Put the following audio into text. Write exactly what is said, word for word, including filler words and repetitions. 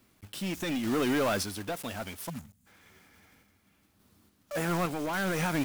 The key thing that you really realize is they're definitely having fun. And you're like, well, why are they having